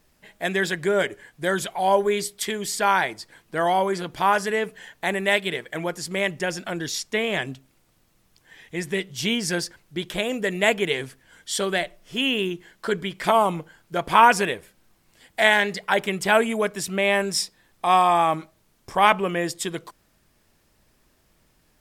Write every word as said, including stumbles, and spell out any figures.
and there's a good. There's always two sides. There's always a positive and a negative. And what this man doesn't understand is that Jesus became the negative so that he could become the positive. And I can tell you what this man's um, problem is to the